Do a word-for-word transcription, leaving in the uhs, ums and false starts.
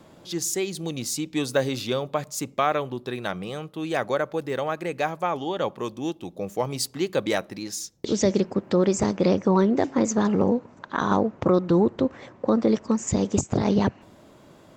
De seis municípios da região participaram do treinamento e agora poderão agregar valor ao produto, conforme explica Beatriz. Os agricultores agregam ainda mais valor ao produto quando ele consegue extrair a